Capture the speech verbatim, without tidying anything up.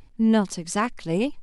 Not exactly.